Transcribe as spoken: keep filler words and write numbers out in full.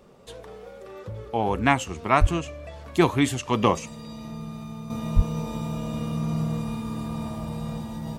Ο Νάσος Μπράτσος και ο Χρήστος Κοντός.